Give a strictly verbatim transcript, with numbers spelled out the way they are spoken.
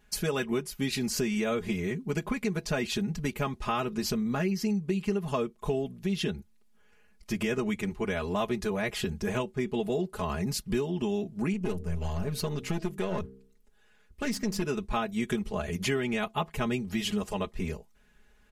Phil Edwards, Vision C E O here, with a quick invitation to become part of this amazing beacon of hope called Vision. Together we can put our love into action to help people of all kinds build or rebuild their lives on the truth of God. Please consider the part you can play during our upcoming Vision-a-thon appeal.